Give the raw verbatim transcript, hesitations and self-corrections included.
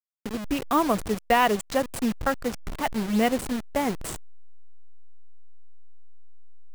It would be almost as bad as Judson Parker's patent medicine fence.